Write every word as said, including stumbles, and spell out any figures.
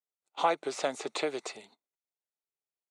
hypersensitivity.